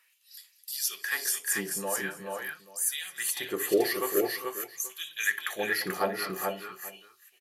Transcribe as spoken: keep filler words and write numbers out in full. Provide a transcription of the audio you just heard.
Dieser Text sieht neue, neue, sehr wichtige Vorschriften für den elektronischen Handel.